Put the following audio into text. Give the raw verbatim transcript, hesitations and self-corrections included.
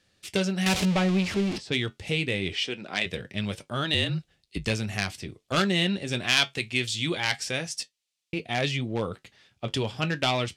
It doesn't happen bi-weekly, so your payday shouldn't either. And with EarnIn, it doesn't have to. EarnIn is an app that gives you access to pay as you work up to one hundred dollars